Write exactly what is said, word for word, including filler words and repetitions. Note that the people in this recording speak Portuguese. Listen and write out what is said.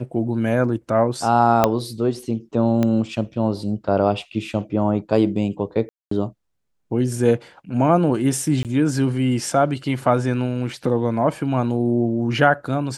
um cogumelo e tal. Ah, os dois tem que ter um championzinho, cara. Eu acho que champignon aí cai bem em qualquer coisa, ó. Pois é. Mano, esses dias eu vi, sabe quem fazendo um estrogonofe, mano? O Jacan, não